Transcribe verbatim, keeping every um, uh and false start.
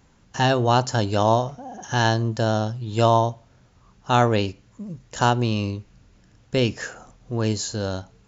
I water you and uh, you are coming back with uh,